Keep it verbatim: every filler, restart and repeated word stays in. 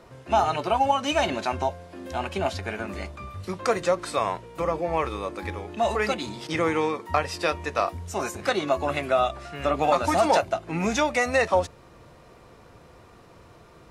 まああのドラゴンワールド以外にもちゃんとあの機能してくれるんで。うっかりジャックさんドラゴンワールドだったけど、まあうっかりいろいろあれしちゃってた。そうですね、うっかり今この辺がドラゴンワールドになっちゃった。無条件で倒し